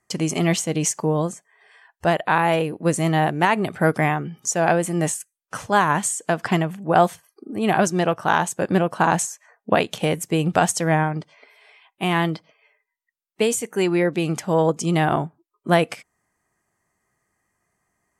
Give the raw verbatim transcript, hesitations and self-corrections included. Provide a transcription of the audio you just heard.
to these inner city schools, but I was in a magnet program. So I was in this class of kind of wealth, you know, I was middle class, but middle class white kids being bussed around. And basically we were being told, you know, like,